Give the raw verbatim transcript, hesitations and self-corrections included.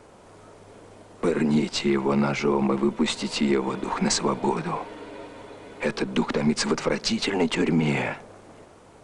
Пырните его ножом и выпустите его дух на свободу. Этот дух томится в отвратительной тюрьме.